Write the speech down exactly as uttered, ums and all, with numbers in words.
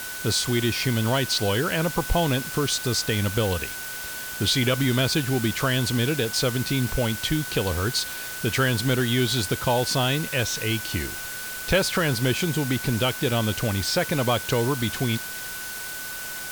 a Swedish human rights lawyer and a proponent for sustainability. The C W message will be transmitted at seventeen point two kilohertz. The transmitter uses the call sign S A Q. Test transmissions will be conducted on the twenty-second of October between